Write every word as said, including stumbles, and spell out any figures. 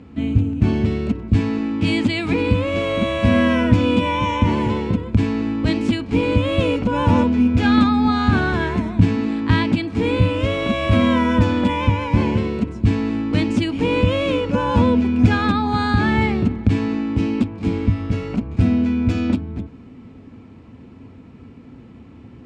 Is it real, yeah, when two people become one? I can feel it when two people become one.